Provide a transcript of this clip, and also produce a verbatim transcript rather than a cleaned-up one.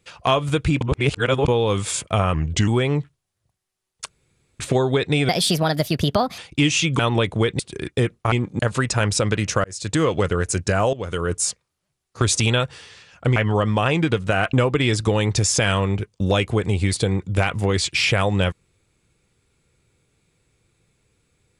of the people capable of um, doing for Whitney. She's one of the few people. Is she down like Whitney? It, I mean, every time somebody tries to do it, whether it's Adele, whether it's Christina, I mean, I'm reminded of that. Nobody is going to sound like Whitney Houston. That voice shall never